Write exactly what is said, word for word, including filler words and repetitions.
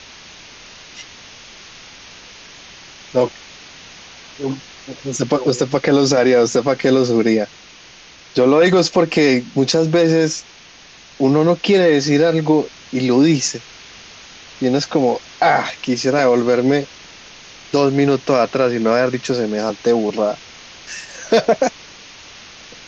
No, ¿usted, pa- usted para qué lo usaría? ¿Usted para qué lo usaría? Yo lo digo es porque muchas veces uno no quiere decir algo y lo dice. Y uno es como, ah, quisiera devolverme dos minutos atrás y no haber dicho semejante burrada.